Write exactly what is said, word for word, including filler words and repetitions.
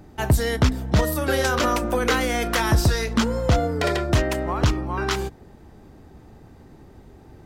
Musumi amampo na ye kashi.